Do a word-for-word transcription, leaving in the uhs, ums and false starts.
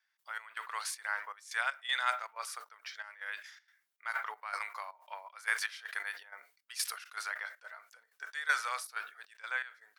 ami mondjuk rossz irányba viszi el. Én általában azt szoktam csinálni, hogy megpróbálunk a, a, az edzéseken egy ilyen biztos közeget teremteni. Tehát érezze azt, hogy, hogy ide lejövünk,